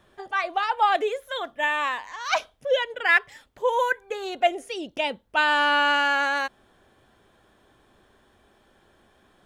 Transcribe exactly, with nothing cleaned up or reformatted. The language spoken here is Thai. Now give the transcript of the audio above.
ไปบ้าบอที่สุดอ่ะเพื่อนรักพูดดีเป็นสี่แก่ปาก